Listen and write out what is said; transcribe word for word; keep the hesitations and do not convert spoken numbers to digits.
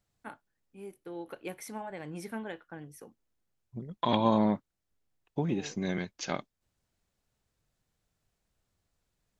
あ、えっと、が屋久島までがにじかんぐらいかかるんですよ。ああ、遠いでそう、すね、めっちゃ。